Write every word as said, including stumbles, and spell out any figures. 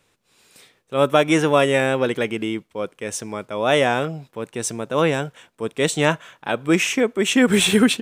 Selamat pagi semuanya, balik lagi di podcast Semata Wayang. Podcast Semata Wayang, podcastnya abis abis abis abis.